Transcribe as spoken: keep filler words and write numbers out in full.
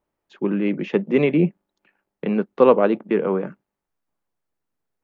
واللي بيشدني ليه ان الطلب عليه كبير قوي يعني.